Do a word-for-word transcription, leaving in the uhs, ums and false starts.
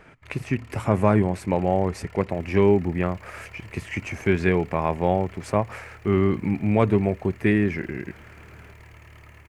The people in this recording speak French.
Qu'est-ce que tu travailles en ce moment? C'est quoi ton job? Ou bien je- qu'est-ce que tu faisais auparavant? Tout ça. Euh, m- moi, de mon côté, je,